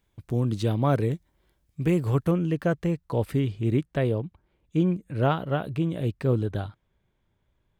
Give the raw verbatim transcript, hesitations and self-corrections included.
ᱯᱩᱸᱰ ᱡᱟᱢᱟ ᱨᱮ ᱵᱮᱼᱜᱷᱚᱴᱚᱱ ᱞᱮᱠᱟᱛᱮ ᱠᱚᱯᱷᱤ ᱦᱤᱨᱤᱡ ᱛᱟᱭᱚᱢ ᱤᱧ ᱨᱟᱜ ᱨᱟᱜ ᱜᱤᱧ ᱟᱹᱭᱠᱟᱹᱣ ᱞᱮᱫᱟ ᱾